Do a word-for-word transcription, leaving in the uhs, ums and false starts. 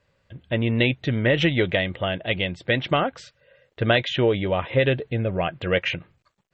and you need to measure your game plan against benchmarks to make sure you are headed in the right direction.